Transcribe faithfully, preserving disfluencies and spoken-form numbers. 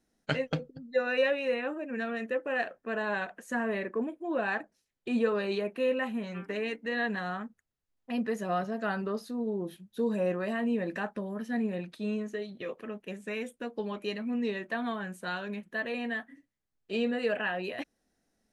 Entonces, yo veía videos genuinamente para, para saber cómo jugar y yo veía que la gente de la nada empezaba sacando sus, sus héroes a nivel catorce a nivel quince y yo, pero ¿qué es esto? ¿Cómo tienes un nivel tan avanzado en esta arena? Y me dio rabia.